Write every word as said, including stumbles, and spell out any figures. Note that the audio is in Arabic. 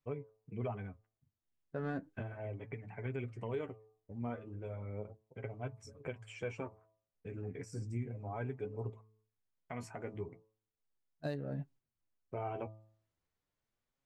طيب دول على جنب. تمام. آه لكن الحاجات اللي بتتغير هما ال- الرامات، كارت الشاشة، الاس اس دي، المعالج، البوردة، خمس حاجات دول. ايوه ايوه. فلو